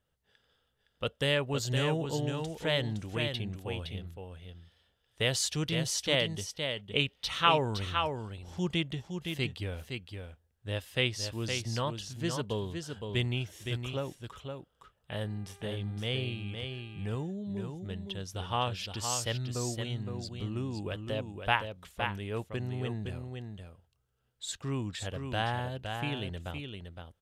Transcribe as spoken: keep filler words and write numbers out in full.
But there was but there no was old no friend, old waiting, friend for, waiting him. for him. There stood, there instead, stood instead a towering, a towering hooded, hooded figure. figure. Their face, Their was, face not was visible, not visible beneath, beneath the, cloak, the cloak, and they, and made, they made no movement as the harsh, as the harsh December, December winds blew at their back, at their back from the open, from the window. open window. Scrooge, Scrooge had a bad, had a bad feeling about, feeling about